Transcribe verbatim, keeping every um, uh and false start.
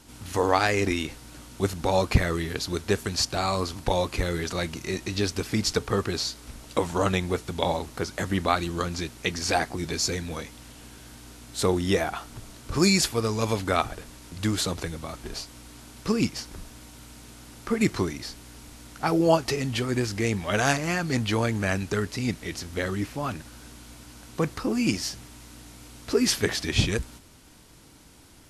variety with ball carriers, with different styles of ball carriers. Like it, it just defeats the purpose of running with the ball because everybody runs it exactly the same way. So yeah, please, for the love of God, do something about this. Please. Pretty please. I want to enjoy this game more, and I am enjoying Madden thirteen. It's very fun. But please, please fix this shit.